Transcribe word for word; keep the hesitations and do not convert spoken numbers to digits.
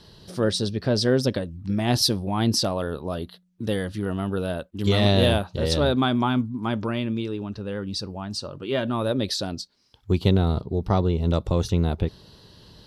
first is because there's like a massive wine cellar like there, if you remember that. Do you yeah, remember? Yeah, that's yeah. why my, my my brain immediately went to there when you said wine cellar. But yeah, no, that makes sense. We can, uh, we'll probably end up posting that pic.